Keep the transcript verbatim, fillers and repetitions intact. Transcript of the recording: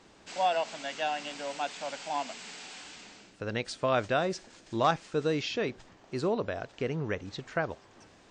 quite often they're going into a much hotter climate. For the next five days, life for these sheep is all about getting ready to travel.